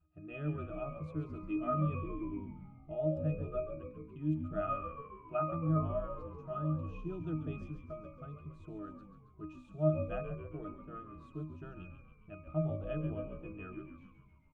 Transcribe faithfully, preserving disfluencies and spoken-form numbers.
and there were the officers of the army of Boogaloo, all tangled up in a confused crowd, flapping their arms and trying to shield their faces from the clanking swords, which swung back and forth during the swift journey and pummeled everyone within their reach.